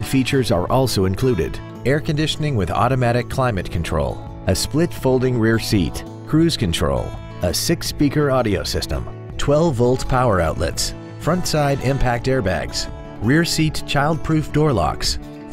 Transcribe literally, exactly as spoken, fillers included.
Features are also included: air conditioning with automatic climate control, a split folding rear seat, cruise control, a six-speaker audio system, twelve volt power outlets, front side impact airbags, rear seat child-proof door locks,